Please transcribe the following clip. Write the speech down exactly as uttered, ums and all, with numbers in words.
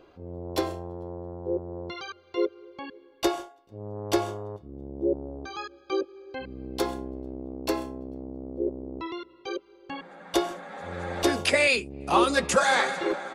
two K on the track.